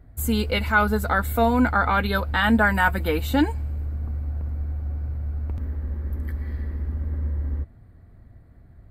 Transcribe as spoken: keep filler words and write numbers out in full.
See, it houses our phone, our audio, and our navigation.